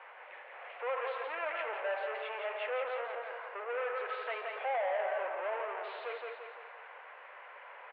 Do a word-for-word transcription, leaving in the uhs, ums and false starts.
For the spiritual message, he had chosen the words of Saint Paul from Romans six,